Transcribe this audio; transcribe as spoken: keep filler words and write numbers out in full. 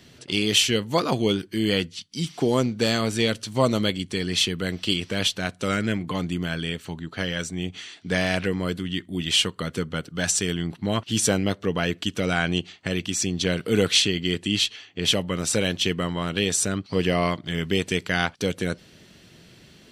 és valahol ő egy ikon, de azért van a megítélésében kétes, tehát talán nem Gandhi mellé fogjuk helyezni, de erről majd úgy, úgy is sokkal többet beszélünk ma, hiszen megpróbáljuk kitalálni Henry Kissinger örökségét is, és abban a szerencsében van részem, hogy a bé té ká történet